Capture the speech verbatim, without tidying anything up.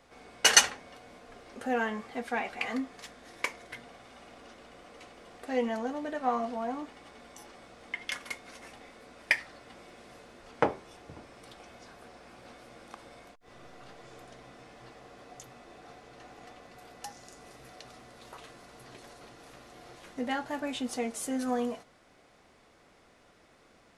put on a fry pan. Put in a little bit of olive oil. The bell pepper should start sizzling